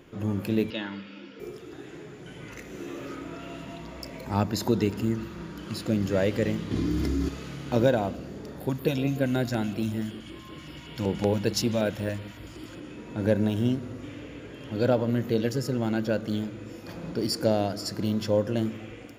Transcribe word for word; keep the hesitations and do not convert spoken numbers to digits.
ढूंढ के लेके आया हूँ। आप इसको देखें, इसको एंजॉय करें। अगर आप खुद टेलरिंग करना चाहती हैं तो बहुत अच्छी बात है। अगर नहीं, अगर आप अपने टेलर से सिलवाना चाहती हैं तो इसका स्क्रीनशॉट लें